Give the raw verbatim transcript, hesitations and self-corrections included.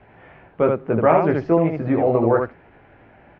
But the browser still needs to do all the work